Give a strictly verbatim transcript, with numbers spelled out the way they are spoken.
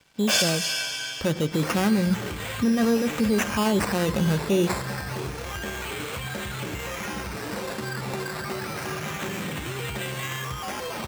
he said, perfectly charming, but never lifted his eyes hard in her face.